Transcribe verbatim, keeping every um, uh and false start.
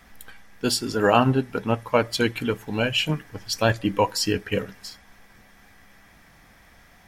This is a rounded but not quite circular formation with a slightly boxy appearance.